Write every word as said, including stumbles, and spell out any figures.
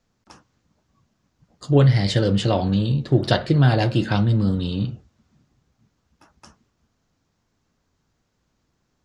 ขบวนแห่เฉลิมฉลองนี้ถูกจัดขึ้นมาแล้วกี่ครั้งในเมืองนี้